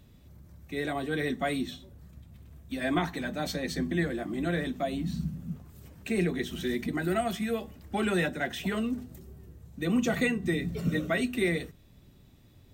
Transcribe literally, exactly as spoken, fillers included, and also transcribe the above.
que es de las mayores del país, y además que la tasa de desempleo es de las menores del país, ¿qué es lo que sucede? Que Maldonado ha sido polo de atracción de mucha gente del país que